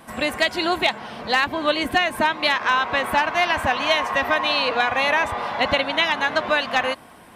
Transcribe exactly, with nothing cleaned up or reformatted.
Prisca Chilufya, la futbolista de Zambia, a pesar de la salida de Stephanie Barreras, le termina ganando por el carril.